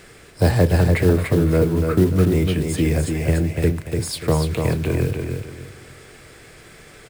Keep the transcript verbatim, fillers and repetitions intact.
The headhunter from the recruitment agency has handpicked this strong candidate.